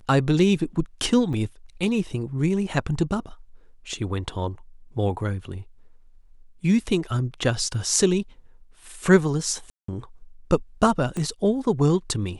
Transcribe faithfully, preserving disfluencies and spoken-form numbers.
I believe it would kill me if anything really happened to Baba," she went on, more gravely. "You think I'm just a silly, frivolous thing, but Baba is all the world to me.